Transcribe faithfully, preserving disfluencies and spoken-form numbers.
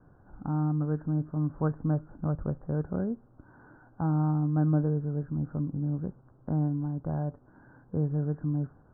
I'm originally from Fort Smith, Northwest Territories. Um, my mother is originally from Inuvik, and my dad is originally